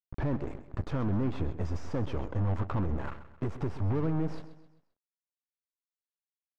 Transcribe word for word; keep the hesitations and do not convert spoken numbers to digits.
Pending, determination is essential in overcoming them. It's this willingness